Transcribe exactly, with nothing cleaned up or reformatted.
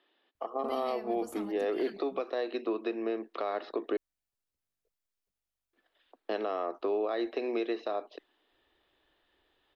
हाँ मैं वो मेरे को भी समझ है, एक तो पता है कि दो दिन में कार्स को प्रिंट, है ना, तो आई थिंक मेरे हिसाब से